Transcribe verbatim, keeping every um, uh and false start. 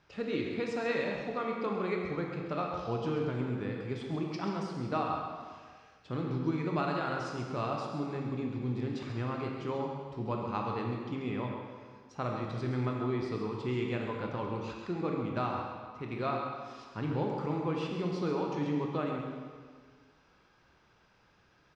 테디, 회사에 호감 있던 분에게 고백했다가 거절당했는데 그게 소문이 쫙 났습니다. 저는 누구에게도 말하지 않았으니까 소문낸 분이 누군지는 자명하겠죠. 두 번 바보된 느낌이에요. 사람들이 두세 명만 모여있어도 제 얘기하는 것 같아 얼굴 화끈거립니다. 테디가 아니 뭐 그런 걸 신경 써요. 죄진 것도 아니고